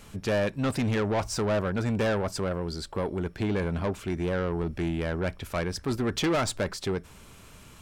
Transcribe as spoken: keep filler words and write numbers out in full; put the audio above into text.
Uh, nothing here whatsoever, nothing there whatsoever was his quote. We'll appeal it and hopefully the error will be uh, rectified. I suppose there were two aspects to it.